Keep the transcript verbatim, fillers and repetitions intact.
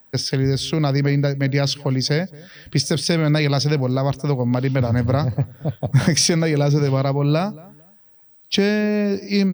τις σελίδες σου να δει με τι ασχολείσαι. Πίστεψε με να γελάσετε πολλά, βάρτε το κομμάτι με τα νεύρα. Να γελάσετε πάρα πολλά. Και